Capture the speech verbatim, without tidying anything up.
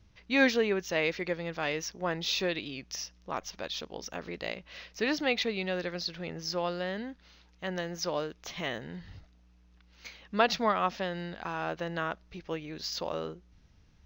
Usually you would say, if you're giving advice, one should eat lots of vegetables every day. So just make sure you know the difference between sollen and then sollten. Much more often uh, than not, people use soll.